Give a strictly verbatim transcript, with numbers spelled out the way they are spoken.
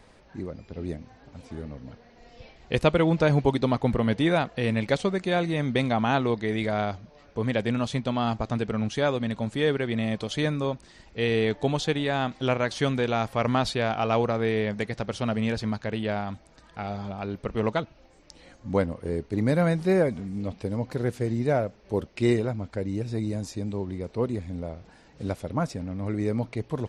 y bueno, pero bien, ha sido normal. Esta pregunta es un poquito más comprometida. En el caso de que alguien venga malo, que diga, pues mira, tiene unos síntomas bastante pronunciados, viene con fiebre, viene tosiendo, eh, ¿cómo sería la reacción de la farmacia a la hora de, de que esta persona viniera sin mascarilla a, al propio local? Bueno, eh, primeramente nos tenemos que referir a por qué las mascarillas seguían siendo obligatorias en la, en la farmacia. No nos olvidemos que es por los